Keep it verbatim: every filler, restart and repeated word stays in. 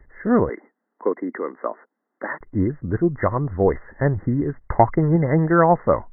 "Surely," quoth he to himself, "that is Little John's voice, and he is talking in anger also."